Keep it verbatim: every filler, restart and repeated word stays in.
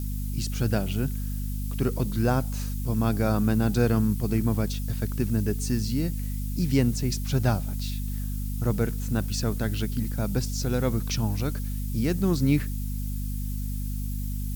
i sprzedaży, który od lat pomaga menadżerom podejmować efektywne decyzje i więcej sprzedawać. Robert napisał także kilka bestsellerowych książek i jedną z nich